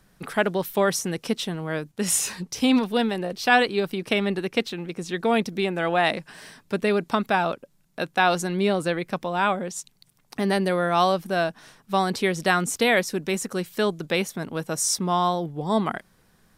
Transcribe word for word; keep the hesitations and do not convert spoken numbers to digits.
incredible force in the kitchen where this team of women that shout at you if you came into the kitchen because you're going to be in their way. But they would pump out a thousand meals every couple hours. And then there were all of the volunteers downstairs who had basically filled the basement with a small Walmart.